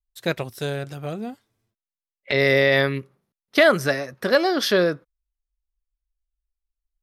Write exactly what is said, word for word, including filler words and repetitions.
אשכרה, אתה רוצה לדבר על זה? כן, זה טריילר ש...